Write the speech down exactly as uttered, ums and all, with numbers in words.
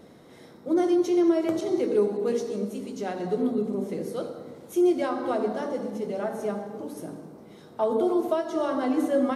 Una din cele mai recente preocupări științifice ale domnului profesor ține de actualitatea din Federația Rusă. Autorul face o analiză